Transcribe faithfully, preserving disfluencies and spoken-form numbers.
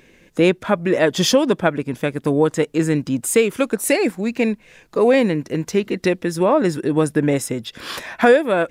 they public uh, to show the public, in fact, that the water is indeed safe. Look, it's safe. We can go in and, and take a dip as well, is was the message. However,